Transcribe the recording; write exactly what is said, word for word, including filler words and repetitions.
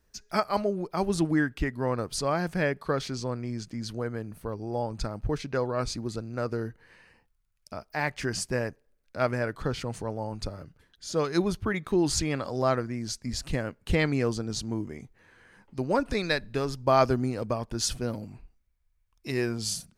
I, I'm a, I was a weird kid growing up, so I have had crushes on these these women for a long time. Portia Del Rossi was another uh, actress that I've had a crush on for a long time. So it was pretty cool seeing a lot of these these cam- cameos in this movie. The one thing that does bother me about this film is